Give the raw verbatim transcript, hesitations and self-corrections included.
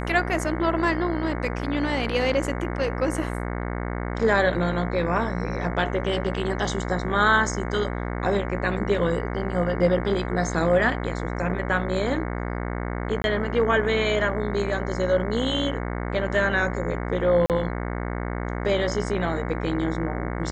creo que eso es normal, ¿no? Uno de pequeño no debería ver ese tipo de cosas. Claro, no, no, que va. eh, aparte que de pequeño te asustas más y todo. A ver, que también te digo, he tenido de ver películas ahora y asustarme también y tenerme que igual ver algún vídeo antes de dormir que no tenga nada que ver, pero, pero sí, sí, no, de pequeños no, no